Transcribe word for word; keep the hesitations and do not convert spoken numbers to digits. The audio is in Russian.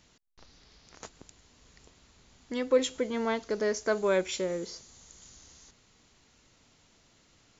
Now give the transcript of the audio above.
мне больше поднимает когда я с тобой общаюсь